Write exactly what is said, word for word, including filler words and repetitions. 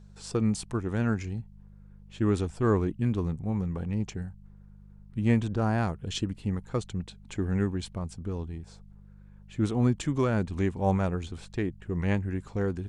sudden spurt of energy, she was a thoroughly indolent woman by nature, began to die out as she became accustomed to her new responsibilities. She was only too glad to leave all matters of state to a man who declared that